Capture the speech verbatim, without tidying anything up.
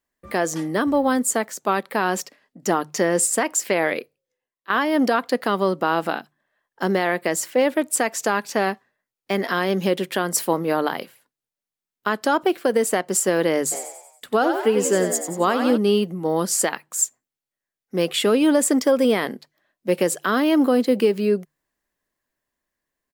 America's number one sex podcast, Doctor Sex Fairy. I am Doctor Kanwal Bawa, America's favorite sex doctor, and I am here to transform your life. Our topic for this episode is twelve reasons why you need more sex. Make sure you listen till the end, because I am going to give you